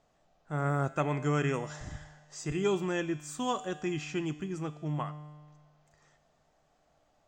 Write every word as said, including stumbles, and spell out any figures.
А, там он говорил: серьезное лицо — это еще не признак ума.